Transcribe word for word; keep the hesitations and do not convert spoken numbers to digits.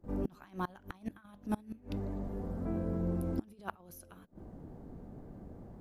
Noch einmal einatmen und wieder ausatmen.